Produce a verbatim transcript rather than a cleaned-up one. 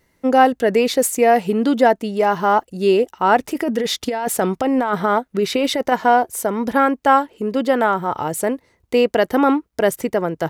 बङ्गाल प्रदेशस्य हिन्दु जातीयाः, ये आर्थिकदृष्ट्या सम्पन्नाः, विशेषतः सम्भ्रान्ता हिन्दुजनाः आसन्, ते प्रथमं प्रस्थितवन्तः।